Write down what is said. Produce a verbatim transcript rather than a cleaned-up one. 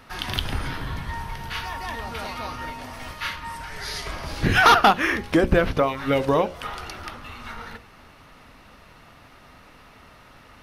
Good death dome, little bro.